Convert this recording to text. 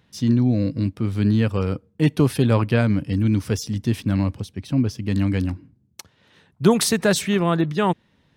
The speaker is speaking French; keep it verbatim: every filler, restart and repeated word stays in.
Si nous, on, on peut venir euh, étoffer leur gamme et nous, nous faciliter finalement la prospection, bah, c'est gagnant-gagnant. Donc, c'est à suivre, hein, les biens.